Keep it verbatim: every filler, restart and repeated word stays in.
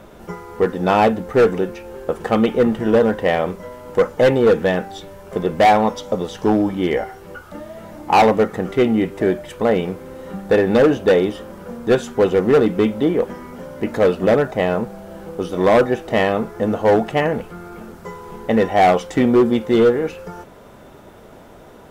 were denied the privilege of coming into Leonardtown for any events for the balance of the school year. Oliver continued to explain that in those days this was a really big deal because Leonardtown was the largest town in the whole county, and it housed two movie theaters,